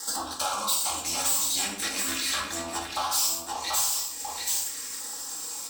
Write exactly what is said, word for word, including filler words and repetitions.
Juntarnos al día siguiente en el jardín del paso oeste.